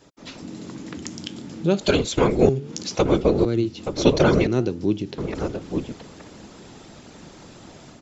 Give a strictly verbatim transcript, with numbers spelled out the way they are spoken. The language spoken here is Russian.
Завтра не смогу с тобой поговорить. С утра мне надо будет. Мне надо будет.